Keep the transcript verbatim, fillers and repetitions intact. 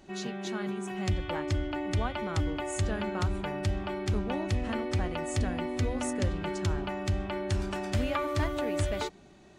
cheap Chinese panda black, white marble, stone bathroom. The wall, panel cladding, stone floor skirting the tile. We are factory special.